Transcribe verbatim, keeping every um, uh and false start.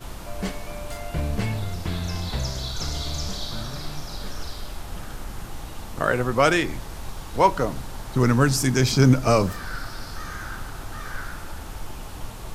All right, everybody, welcome to an emergency edition of